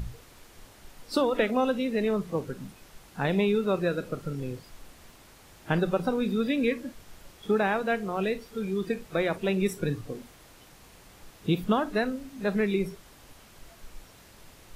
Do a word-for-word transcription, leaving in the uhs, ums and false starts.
So technology is anyone's property. I may use or the other person may use. And the person who is using it should have that knowledge to use it by applying his principles. If not, then definitely